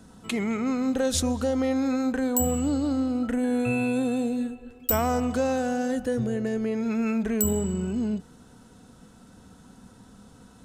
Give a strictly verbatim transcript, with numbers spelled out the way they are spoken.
கின்ற சுகமென்று ஒன்று தாங்காத மனமென்று ஒன்று